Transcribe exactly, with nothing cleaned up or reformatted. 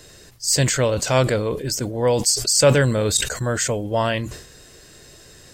Central Otago is the world's southernmost commercial wine